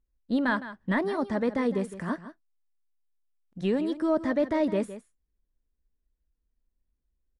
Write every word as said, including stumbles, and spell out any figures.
今、何を食べたいですか？牛肉を食べたいです。